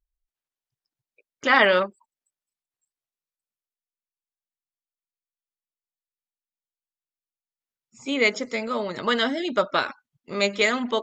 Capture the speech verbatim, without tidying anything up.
Claro, sí, de hecho tengo una. Bueno, es de mi papá. Me queda un poco